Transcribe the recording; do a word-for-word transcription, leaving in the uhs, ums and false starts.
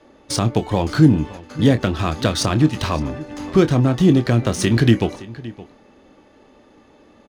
ศาลปกครองขึ้นแยกต่างหากจากศาลยุติธรรมเพื่อทำหน้าที่ในการตัดสินคดีปกครอง